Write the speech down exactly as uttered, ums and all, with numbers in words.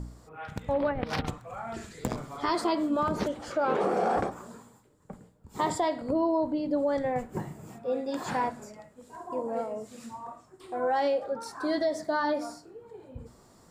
Oh wait. Hashtag monster truck. Hashtag who will be the winner in the chat below. Alright, let's do this, guys.